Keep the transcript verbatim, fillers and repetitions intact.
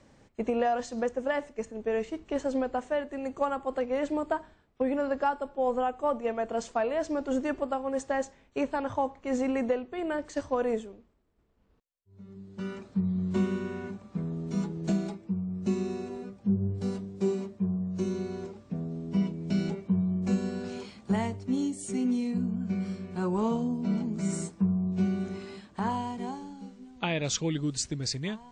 Η τηλεόραση Best βρέθηκε στην περιοχή και σας μεταφέρει την εικόνα από τα γυρίσματα που γίνονται κάτω από δρακόντια μέτρα ασφαλείας, με τους δύο πρωταγωνιστές Ethan Hawke και Ζιλίν Ντελπί να ξεχωρίζουν. Let me sing you a waltz. Αέρας Hollywood στη Μεσσηνία.